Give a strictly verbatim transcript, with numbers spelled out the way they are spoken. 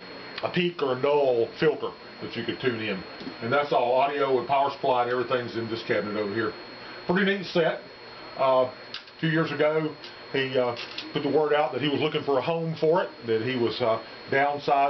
a peak or a dull filter that you could tune in. And that's all audio and power supply and everything's in this cabinet over here. Pretty neat set. Uh, two years ago, he uh, put the word out that he was looking for a home for it, that he was uh, downsized.